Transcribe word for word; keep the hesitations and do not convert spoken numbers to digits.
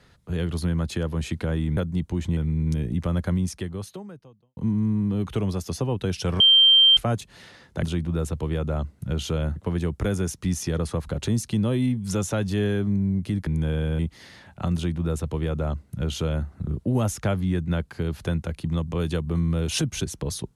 jak rozumiem, Macieja Wąsika i dni później i pana Kamińskiego. Z tą metodą, którą zastosował, to jeszcze trwać. Tak, Andrzej Duda zapowiada, że powiedział prezes PiS Jarosław Kaczyński. No i w zasadzie kilka... Andrzej Duda zapowiada, że ułaskawi jednak w ten taki, no powiedziałbym, szybszy sposób